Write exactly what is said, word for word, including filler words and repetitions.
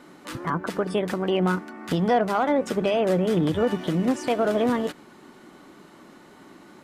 தாக்கு பிடிச்சி எடுக்க முடியுமா? இந்த ஒரு பவரை வச்சுக்கிட்டே இவரு இருபது கின்னஸ் ரெக்கார்டுகளையும் வாங்கி